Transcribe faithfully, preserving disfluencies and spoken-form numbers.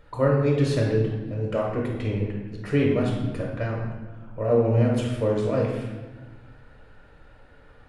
Accordingly descended, and the doctor continued, "The tree must be cut down, or I will answer for his life."